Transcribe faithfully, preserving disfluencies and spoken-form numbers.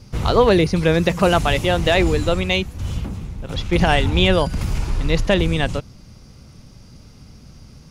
a Double y simplemente es con la aparición de I Will Dominate respira el miedo en esta eliminatoria.